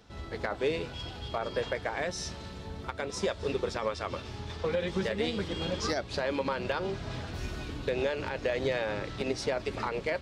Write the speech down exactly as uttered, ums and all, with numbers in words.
P K B, Partai P K S akan siap untuk bersama-sama. Jadi, bagaimana? Siap. Saya memandang dengan adanya inisiatif angket